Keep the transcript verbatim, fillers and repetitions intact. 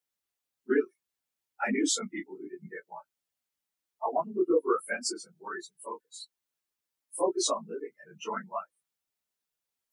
Really? I knew some people who didn't get one. I want to look over offenses and worries and focus. Focus on living and enjoying life.